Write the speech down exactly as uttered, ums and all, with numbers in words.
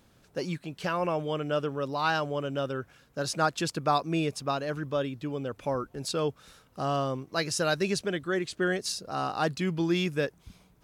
that you can count on one another, rely on one another, that it's not just about me, it's about everybody doing their part. And so, um, like I said, I think it's been a great experience. Uh, I do believe that